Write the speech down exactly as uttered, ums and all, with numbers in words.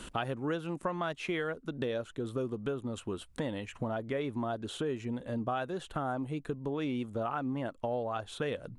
I had risen from my chair at the desk as though the business was finished when I gave my decision, and by this time he could believe that I meant all I said.